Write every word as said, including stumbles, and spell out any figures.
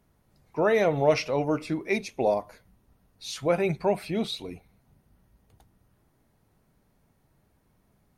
Graham rushed over to H Block, sweating profusely.